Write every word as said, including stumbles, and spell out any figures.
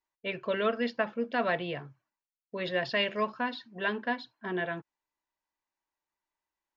El color de esta fruta varía, pues las hay rojas, blancas, anaranjadas.